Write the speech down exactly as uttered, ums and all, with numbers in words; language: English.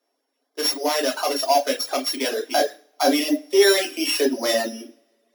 this lineup, how this offense comes together here? I, I mean, in theory, he should win